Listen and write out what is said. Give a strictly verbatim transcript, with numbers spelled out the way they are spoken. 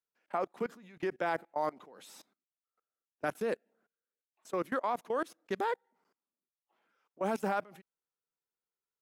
how quickly you get back on course. That's it. So if you're off course, get back. What has to happen for you?